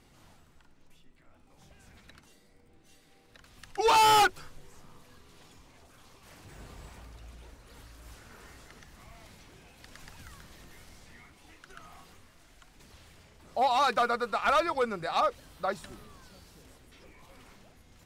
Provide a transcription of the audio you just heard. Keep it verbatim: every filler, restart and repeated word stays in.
What? 어, 아, 나, 나, 나, 나 안 하려고 했는데. 아, 나이스.